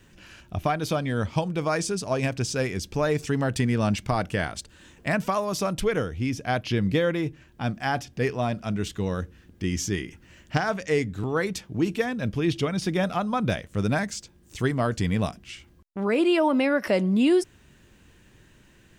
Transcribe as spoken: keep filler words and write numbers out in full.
Uh, find us on your home devices. All you have to say is play Three Martini Lunch Podcast. And follow us on Twitter. He's at Jim Garrity. I'm at Dateline underscore DC. Have a great weekend, and please join us again on Monday for the next Three Martini Lunch. Radio America News.